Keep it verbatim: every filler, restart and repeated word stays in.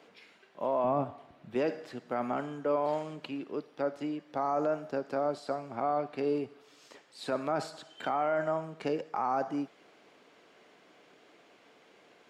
और व्यक्त ब्रह्मांडों की उत्पत्ति, पालन तथा संहार के समस्त कारणों के आदि